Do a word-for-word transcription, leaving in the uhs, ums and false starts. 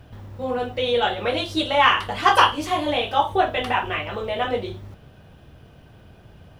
วงดนตรีเหรอยังไม่ได้คิดเลยอะแต่ถ้าจัดที่ชายทะเลก็ควรเป็นแบบไหนอะมึงแนะนำหน่อยดิ